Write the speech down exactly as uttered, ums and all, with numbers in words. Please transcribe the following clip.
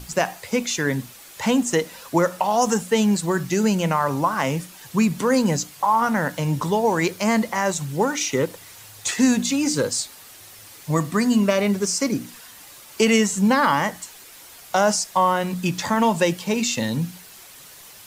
that picture and paints it where all the things we're doing in our life, we bring as honor and glory and as worship to Jesus. We're bringing that into the city. It is not us on eternal vacation